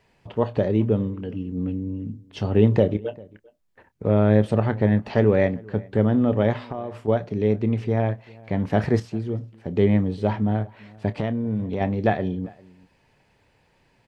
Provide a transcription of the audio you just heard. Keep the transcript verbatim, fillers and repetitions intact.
تروح تقريبا من ال- من شهرين تقريبا. آه، هي بصراحة كانت حلوة يعني، كنت كمان رايحها في وقت اللي هي الدنيا فيها كان في آخر السيزون، فالدنيا مش زحمة. فكان يعني لا.